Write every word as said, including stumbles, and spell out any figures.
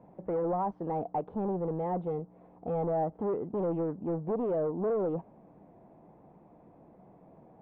They were lost, and I, I can't even imagine. And uh, through, you know, your, your video literally